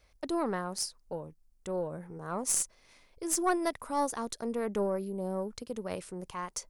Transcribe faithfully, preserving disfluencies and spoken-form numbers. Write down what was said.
A dormouse, or dormouse, is one that crawls out under a door, you know, to get away from the cat.